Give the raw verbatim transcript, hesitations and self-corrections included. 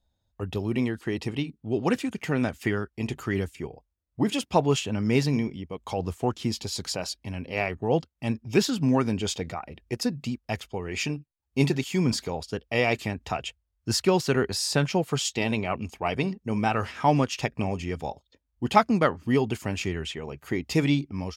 are diluting your creativity? Well, what if you could turn that fear into creative fuel? We've just published an amazing new ebook called The Four Keys to Success in an A I World, and this is more than just a guide. It's a deep exploration into the human skills that A I can't touch, the skills that are essential for standing out and thriving, no matter how much technology evolves. We're talking about real differentiators here, like creativity, emotional